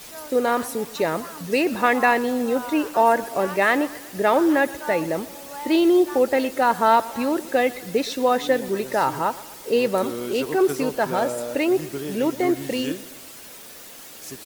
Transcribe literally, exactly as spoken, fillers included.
तूनां सूच्यां द्वे भाण्डानि न्यूट्रिओर्ग organic groundnut तैलम्, त्रीणि पोटलिकाः प्यूर्कल्ट् डिश्वाशर् गुलिकाः एवं एकं स्यूतः स्प्रिङ्ग् ग्लूटेन् फ्री